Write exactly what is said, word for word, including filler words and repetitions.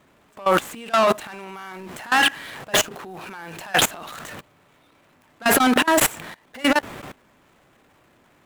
فارسی را تنومندتر و شکوهمندتر ساخت. و از آن پس پیوست